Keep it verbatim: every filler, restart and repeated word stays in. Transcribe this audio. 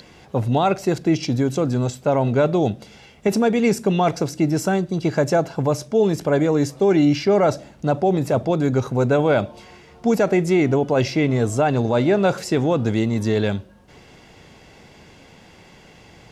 в Марксе в тысяча девятьсот девяносто втором году. Этим обелиском марксовские десантники хотят восполнить пробелы истории и еще раз напомнить о подвигах вэ дэ вэ. Путь от идеи до воплощения занял военных всего две недели.